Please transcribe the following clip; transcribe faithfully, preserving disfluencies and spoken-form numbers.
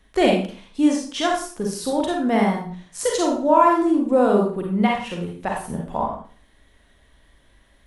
think he is just the sort of man such a wily rogue would naturally fasten upon.